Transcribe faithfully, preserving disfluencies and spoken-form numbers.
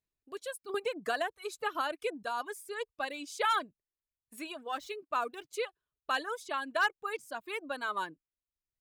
بہٕ چھس تہنٛدِ غلط اشتہار کہ دعوٕ سۭتۍ پریشان ز یہ واشنگ پاوڈر چھ پلو شاندار پٲٹھۍ سفید بناوان۔